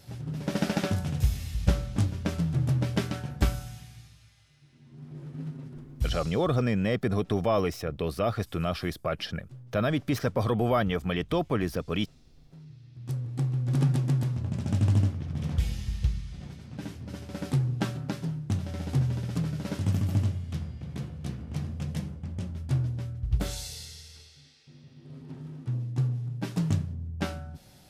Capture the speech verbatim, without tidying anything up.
Державні органи не підготувалися до захисту нашої спадщини. Та навіть після пограбування в Мелітополі Запоріжжя